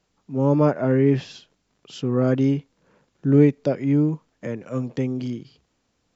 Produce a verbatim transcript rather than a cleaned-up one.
Mohamed Ariff Suradi Lui Tuck Yew and Ang Teck Bee